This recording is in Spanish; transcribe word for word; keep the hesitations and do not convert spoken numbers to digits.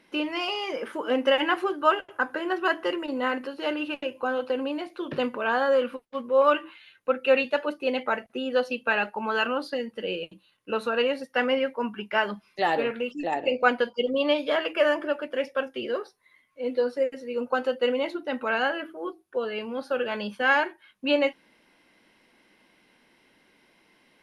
tiene, entrena fútbol, apenas va a terminar, entonces ya le dije, cuando termines tu temporada del fútbol, porque ahorita pues tiene partidos y para acomodarnos entre los horarios está medio complicado. Claro, pero le dije claro. que en cuanto termine, ya le quedan creo que tres partidos, entonces digo, en cuanto termine su temporada de fútbol, podemos organizar, viene